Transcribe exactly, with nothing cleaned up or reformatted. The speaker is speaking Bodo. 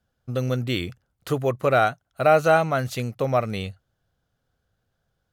बुंदोंमोन दि ध्रुपदफोरा राजा मानसिं तमारनि